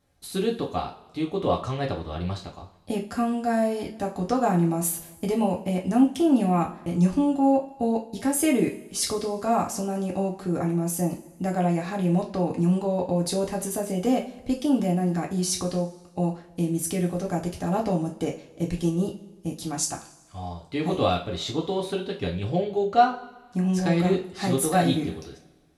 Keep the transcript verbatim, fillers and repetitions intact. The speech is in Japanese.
するとかっていうことは考えたことはありましたか？え考えたことがあります。えでもえ南京にはえ日本語を活かせる仕事がそんなに多くありません。だからやはりもっと日本語を上達させて、北京で何かいい仕事をえ見つけることができたらと思ってえ北京にえ来ました。あということはやっぱり仕事をするときは日本語が使える仕事がいいということです。